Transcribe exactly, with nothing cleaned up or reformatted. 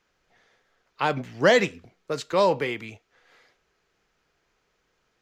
I'm ready. Let's go, baby.